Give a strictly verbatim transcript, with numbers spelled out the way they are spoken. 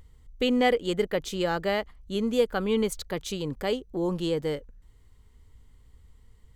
பின்னர் எதிர்க்கட்சியாக இந்திய கம்யூனிஸ்ட் கட்சியின் கை ஓங்கியது.